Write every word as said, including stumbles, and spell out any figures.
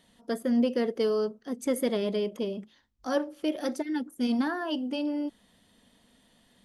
पसंद भी करते हो, अच्छे से रह रहे थे, और फिर अचानक से ना एक दिन